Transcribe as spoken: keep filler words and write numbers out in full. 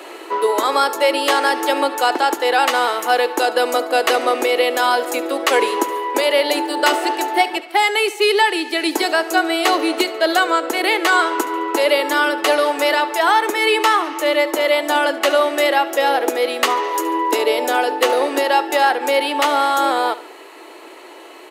दुआवां तेरियां ना चमकाता तेरा ना, हर कदम कदम मेरे नाल सी तू खड़ी। मेरे लिए तू दस किथे किथे नहीं सी लड़ी, जड़ी जगह कमे ओही जित लवां तेरे नाल। तेरे नाल दिलों मेरा प्यार मेरी मां, तेरे तेरे नाल दिलों मेरा प्यार मेरी मां, तेरे नाल दिलों मेरा प्यार मेरी मां।